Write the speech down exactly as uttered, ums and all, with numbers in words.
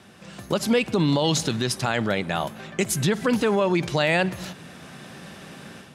Let's make the most of this time right now. It's different than what we planned,